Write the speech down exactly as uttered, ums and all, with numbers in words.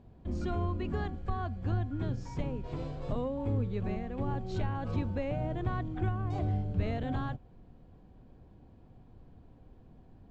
So be good for goodness sake. Oh, you better watch out, you better not cry, better not